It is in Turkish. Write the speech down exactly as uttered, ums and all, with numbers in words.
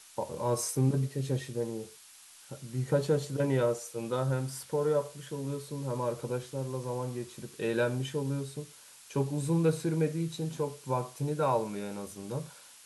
A- Aslında birkaç açıdan iyi. Birkaç açıdan iyi aslında. Hem spor yapmış oluyorsun, hem arkadaşlarla zaman geçirip eğlenmiş oluyorsun. Çok uzun da sürmediği için çok vaktini de almıyor en azından.